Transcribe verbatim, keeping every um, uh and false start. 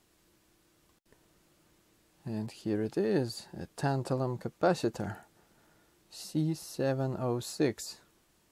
And here it is, a tantalum capacitor, C seven oh six.